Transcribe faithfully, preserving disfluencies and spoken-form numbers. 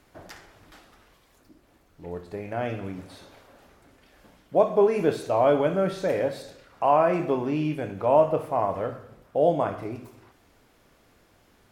Lord's Day nine reads, What believest thou when thou sayest, I believe in God the Father, Almighty,